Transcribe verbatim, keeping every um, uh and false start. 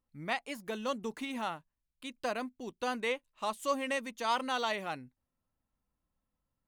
ਮੈਂ ਇਸ ਗੱਲੋਂ ਦੁਖੀ ਹਾਂ ਕਿ ਧਰਮ ਭੂਤਾਂ ਦੇ ਹਾਸੋਹੀਣੇ ਵਿਚਾਰ ਨਾਲ ਆਏ ਹਨ।